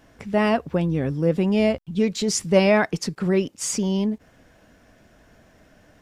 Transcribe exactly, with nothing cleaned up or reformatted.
that when you're living it. You're just there. It's a great scene.